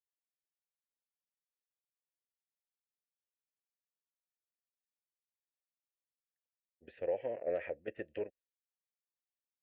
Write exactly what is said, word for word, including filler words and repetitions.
بصراحة أنا حبيت الدور